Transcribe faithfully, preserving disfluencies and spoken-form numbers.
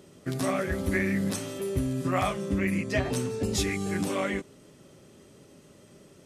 for you, baby, from Trinidad. Chicken for you.